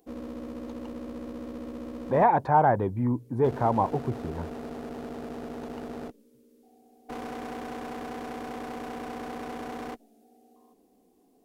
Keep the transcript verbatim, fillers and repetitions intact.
Ɗaya a tara da biyu zai kama uku kenan.